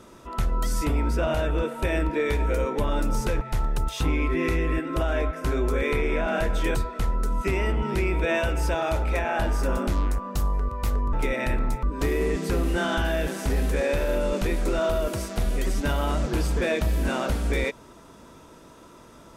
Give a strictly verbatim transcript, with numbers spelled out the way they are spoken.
Seems I've offended her once again. She didn't like the way I just thinly veiled sarcasm. Again, little knives in velvet gloves. It's not respect, not faith.